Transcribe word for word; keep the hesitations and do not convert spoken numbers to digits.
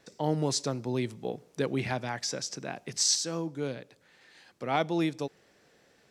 It's almost unbelievable that we have access to that. It's so good. But I believe the